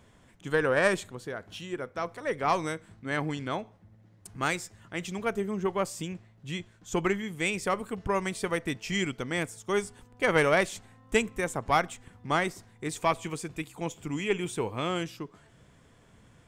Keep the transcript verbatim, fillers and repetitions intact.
de Velho Oeste, que você atira e tal, que é legal, né? Não é ruim, não. Mas a gente nunca teve um jogo assim de sobrevivência. Óbvio que provavelmente você vai ter tiro também, essas coisas, porque é Velho Oeste, tem que ter essa parte. Mas esse fato de você ter que construir ali o seu rancho,